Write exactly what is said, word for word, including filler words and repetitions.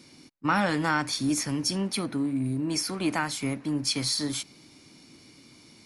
马尔纳提曾经就读于密苏里大学并且是